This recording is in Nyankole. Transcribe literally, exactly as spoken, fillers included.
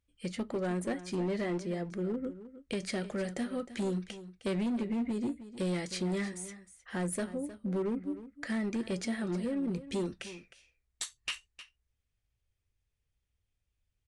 ekyokubanza kiine erangi ya bururu, ekyakurataho pink, ebindi bibiri eya kinyansi, hazaho bururu kandi ekyaha muheru ni pink.